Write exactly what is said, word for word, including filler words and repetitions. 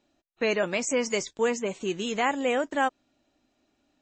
Pero meses después decidí darle otra